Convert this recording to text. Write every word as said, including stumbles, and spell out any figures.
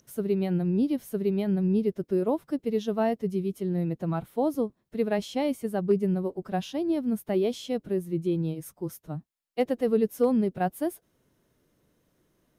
В современном мире В современном мире татуировка переживает удивительную метаморфозу, превращаясь из обыденного украшения в настоящее произведение искусства. Этот эволюционный процесс